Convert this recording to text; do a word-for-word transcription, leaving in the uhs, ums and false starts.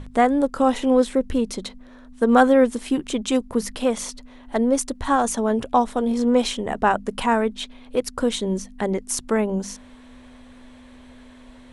Then the caution was repeated. The mother of the future Duke was kissed, and Mister Palliser went off on his mission about the carriage, its cushions, and its springs.